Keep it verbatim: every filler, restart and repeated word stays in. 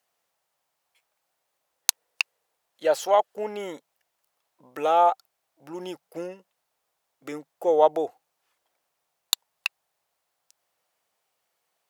Yasua kuni bla bluni kun benko wabo.